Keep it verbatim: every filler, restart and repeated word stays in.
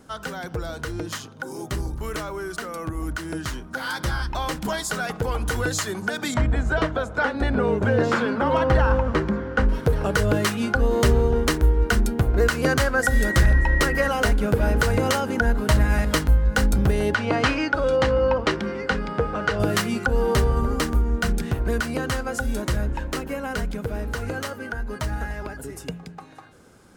Act like bloodation. Go, go. Put our waist on rotation. Gaga. On points like punctuation. Baby, you deserve a standing ovation. No matter. Although I go, baby, I never see your type. My girl, I like your vibe. For your loving, I go die. Baby, I go. Although I go, baby, I never see your type. My girl, I like your vibe. For your loving, I go die. What's it?